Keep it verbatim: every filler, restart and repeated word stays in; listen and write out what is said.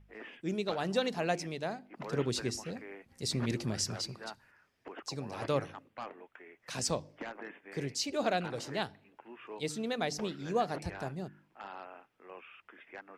의미가 완전히 달라집니다. 들어보시겠어요? 예수님이 이렇게 말씀하신 거죠. 지금 나더라. 가서 그를 치료하라는 것이냐? 예수님의 말씀이 이와 같았다면